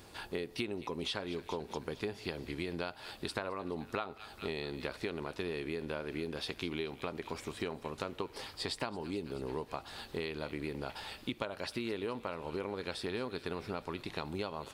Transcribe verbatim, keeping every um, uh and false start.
eh, tiene un comisario con competencia en vivienda, está elaborando un plan eh, de acción en materia de vivienda, de vivienda asequible, un plan de construcción, por lo tanto se está moviendo en Europa eh, la vivienda. Y para Castilla y León, para el Gobierno de Castilla y León, que tenemos una política muy avanzada